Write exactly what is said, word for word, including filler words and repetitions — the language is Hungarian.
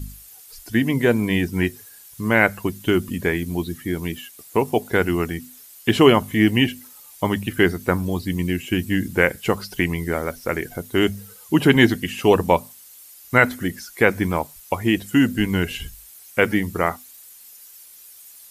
streamingen nézni, mert hogy több idei mozifilm is fel fog kerülni, és olyan film is, ami kifejezetten mozi minőségű, de csak streamingen lesz elérhető. Úgyhogy nézzük is sorba. Netflix, keddi nap, a hét főbűnös, Edinburgh.